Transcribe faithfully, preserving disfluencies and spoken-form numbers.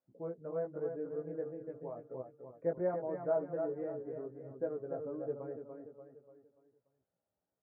novembre del duemilaventiquattro, che apriamo dal Medio Oriente, dal Ministero della Salute palestinese.